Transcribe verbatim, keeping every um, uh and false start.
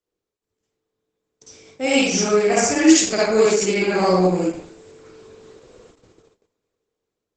Эй, Джой, расскажи, что такое сиреноголовый.